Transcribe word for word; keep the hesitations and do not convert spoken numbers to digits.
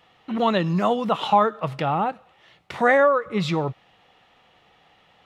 want to know the heart of God? Prayer is your